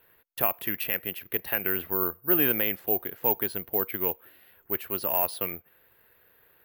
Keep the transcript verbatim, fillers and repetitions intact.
top two championship contenders were really the main focus, focus in Portugal, which was awesome.